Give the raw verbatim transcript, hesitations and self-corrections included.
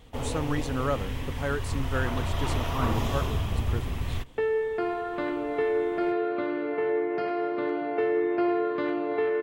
For some reason or other, the pirate seemed very much disinclined to part with his prisoners.